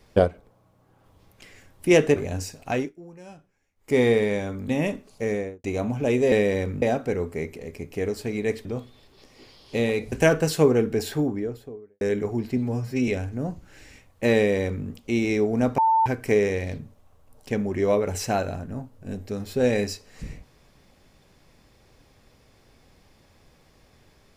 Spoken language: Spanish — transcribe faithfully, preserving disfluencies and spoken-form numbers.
Claro. Fíjate, hay una que, eh, eh, digamos, la idea, pero que, que- que quiero seguir explorando, eh, que trata sobre el Vesubio, sobre los últimos días, ¿no? Eh, y una pareja que, que murió abrazada, ¿no? Entonces,